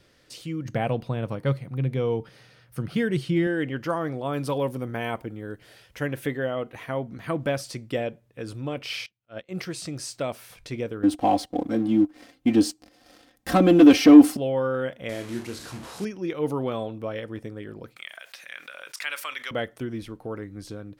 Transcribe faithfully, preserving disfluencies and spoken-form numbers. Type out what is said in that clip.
huge battle plan of like, okay, I'm going to go from here to here, and you're drawing lines all over the map, and you're trying to figure out how, how best to get as much uh, interesting stuff together as possible. And then you, you just come into the show floor, and you're just completely overwhelmed by everything that you're looking at. And uh, it's kind of fun to go back through these recordings and